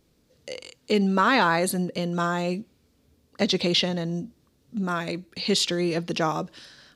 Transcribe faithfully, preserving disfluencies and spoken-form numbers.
in my eyes and in my education and my history of the job,